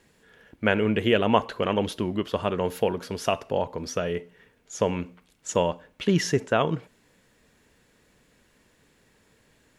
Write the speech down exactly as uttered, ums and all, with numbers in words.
Men under hela matchen när de stod upp så hade de folk som satt bakom sig som sa please sit down.